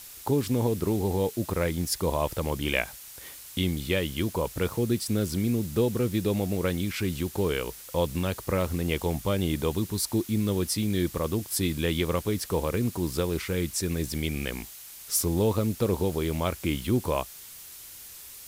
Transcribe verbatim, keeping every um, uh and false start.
кожного другого українського автомобіля. Ім'я ЮКО приходить на зміну добре відомому раніше ЮКОІЛ, однак прагнення компанії до випуску інноваційної продукції для європейського ринку залишається незмінним. Слоган торгової марки ЮКО